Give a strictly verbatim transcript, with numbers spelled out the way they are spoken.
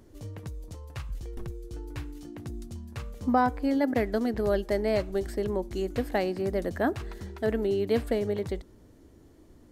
ബാക്കിയുള്ള ബ്രെഡും ഇതുപോലെ തന്നെ എഗ് മിക്സിൽ മുക്കിയിട്ട് ഫ്രൈ ചെയ്തെടുക്കാം. ഒരു മീഡിയം ഫ്ലെയിമിലിട്ടിട്ട്